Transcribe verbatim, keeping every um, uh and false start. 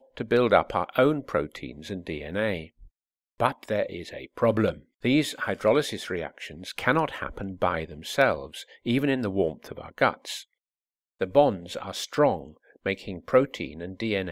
to build up our own proteins and D N A. But there is a problem. These hydrolysis reactions cannot happen by themselves, even in the warmth of our guts. The bonds are strong, making protein and D N